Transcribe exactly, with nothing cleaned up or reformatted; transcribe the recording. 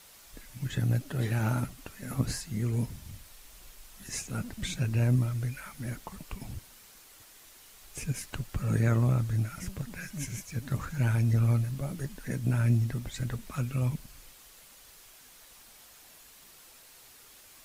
Můžeme to já, tu jeho sílu vyslat předem, aby nám jako tu cestu projelo, aby nás po té cestě to chránilo, nebo aby to jednání dobře dopadlo.